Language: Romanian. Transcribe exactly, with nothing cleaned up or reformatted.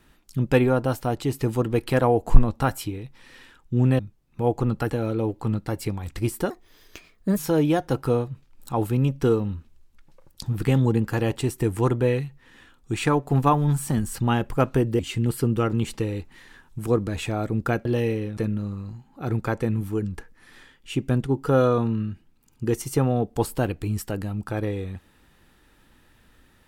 În perioada asta aceste vorbe chiar au o conotație, une au o conotație, la o conotație mai tristă, însă iată că au venit vremuri în care aceste vorbe își au cumva un sens mai aproape de și nu sunt doar niște vorbe așa aruncate în, aruncate în vânt. Și pentru că găsisem o postare pe Instagram care